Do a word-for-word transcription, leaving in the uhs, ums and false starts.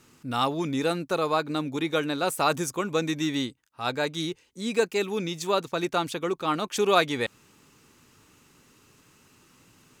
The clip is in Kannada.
ನಾವು ನಿರಂತರವಾಗ್ ನಮ್ ಗುರಿಗಳ್ನೆಲ್ಲ ಸಾಧಿಸ್ಕೊಂಡ್ ಬಂದಿದೀವಿ, ಹಾಗಾಗಿ ಈಗ ಕೆಲ್ವು ನಿಜ್ವಾದ್ ಫಲಿತಾಂಶಗಳು ಕಾಣೋಕ್ ಶುರು ಆಗಿವೆ.